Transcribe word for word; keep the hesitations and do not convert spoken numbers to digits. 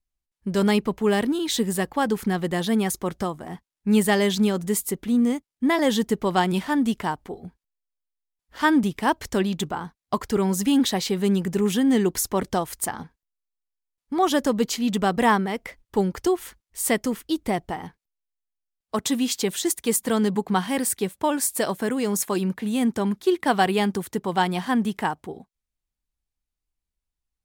Do najpopularniejszych zakładów na wydarzenia sportowe, niezależnie od dyscypliny, należy typowanie handicapu. Handicap to liczba, o którą zwiększa się wynik drużyny lub sportowca. Może to być liczba bramek, punktów, setów itp. Oczywiście wszystkie strony bukmacherskie w Polsce oferują swoim klientom kilka wariantów typowania handicapu.